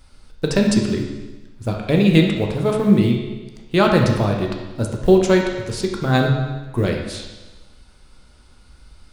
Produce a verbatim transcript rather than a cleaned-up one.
Attentively, without any hint whatever from me, he identified it as the portrait of the sick man, Graves.